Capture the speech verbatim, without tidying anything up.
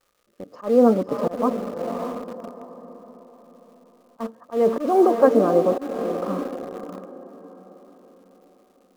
잔인한 것도 잘 봐? 아, 아니야, 그 정도까지는 아니거든. 아.